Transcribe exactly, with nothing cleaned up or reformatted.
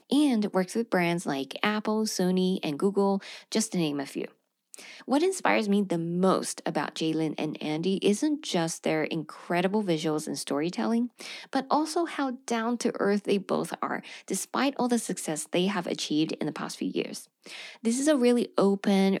and it works with brands like Apple, Sony, and Google, just to name a few. What inspires me the most about Jalen and Andy isn't just their incredible visuals and storytelling, but also how down-to-earth they both are, despite all the success they have achieved in the past few years. This is a really open,